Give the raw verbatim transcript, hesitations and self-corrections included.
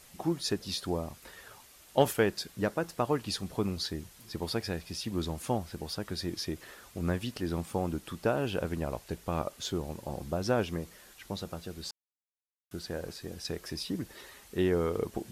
cool cette histoire. En fait, il n'y a pas de paroles qui sont prononcées. C'est pour ça que c'est accessible aux enfants. C'est pour ça que c'est, c'est, on invite les enfants de tout âge à venir. Alors peut-être pas ceux en, en bas âge, mais je pense à partir de ça que c'est assez, assez accessible. Et euh, pour,